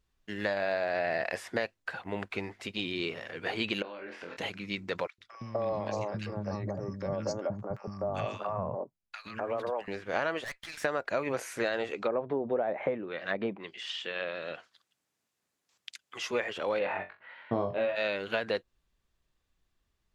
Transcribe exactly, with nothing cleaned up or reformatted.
الأسماك ممكن تيجي البهيج اللي هو لسه فاتح جديد ده برضه. اه اه مم، سمعت عن بهيج ده، بيعمل اسماك وبتاع اه بصراحة. جربته هجربه. بالنسبة أنا مش أكل سمك قوي، بس يعني جربته وبقول عليه حلو يعني عجبني، مش آه، مش وحش أو أي حاجة. اه آه، غدا